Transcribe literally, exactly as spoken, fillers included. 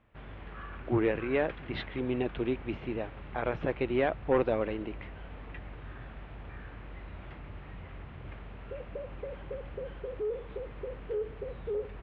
Gure herria diskriminaturik bizi da, arrazakeria hor da oraindik.